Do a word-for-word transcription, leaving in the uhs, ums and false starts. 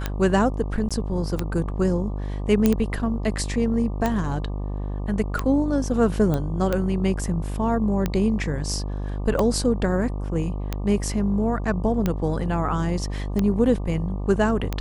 Without the principles of a good will, they may become extremely bad, and the coolness of a villain not only makes him far more dangerous, but also directly makes him more abominable in our eyes than he would have been without it.